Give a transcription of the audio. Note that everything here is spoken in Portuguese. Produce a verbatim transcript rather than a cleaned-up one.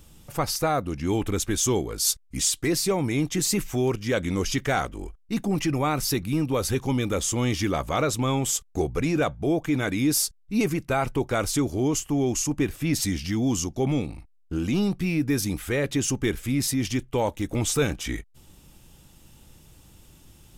afastado de outras pessoas, especialmente se for diagnosticado, e continuar seguindo as recomendações de lavar as mãos, cobrir a boca e nariz e evitar tocar seu rosto ou superfícies de uso comum. Limpe e desinfete superfícies de toque constante.